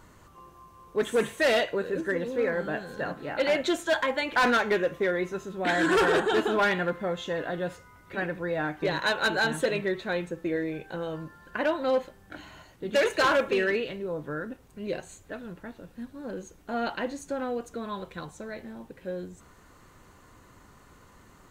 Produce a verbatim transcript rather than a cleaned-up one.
Which would fit with his greatest fear, but still, yeah. It, it just, uh, I think... I'm not good at theories. This is why I never, this is why I never post shit. I just kind of react. Yeah, I'm, I'm, I'm sitting here trying to theory. Um, I don't know if... Did There's got a theory into a verb? Yes. That was impressive. It was. Uh, I just don't know what's going on with Counselor right now, because...